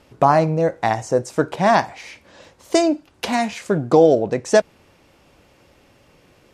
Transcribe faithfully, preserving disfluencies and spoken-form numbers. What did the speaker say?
buying their assets for cash. Think cash for gold, except